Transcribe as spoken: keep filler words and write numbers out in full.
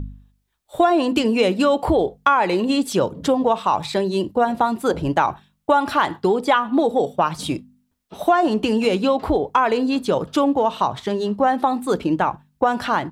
欢迎订阅优酷二零一九中国好声音官方自频道，观看独家幕后花絮。欢迎订阅优酷二零一九中国好声音官方自频道，观看